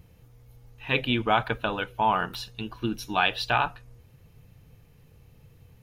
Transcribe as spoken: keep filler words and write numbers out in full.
Peggy Rockefeller Farms includes livestock.